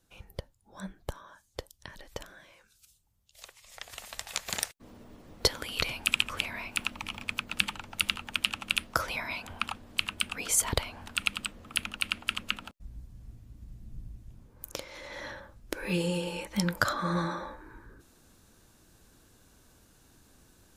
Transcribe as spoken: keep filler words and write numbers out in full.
one thought at a time. Deleting, clearing, clearing, resetting. Breathe and calm.